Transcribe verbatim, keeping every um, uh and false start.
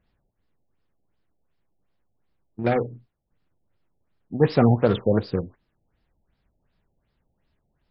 لا، لسه انا هسأل السؤال السابق.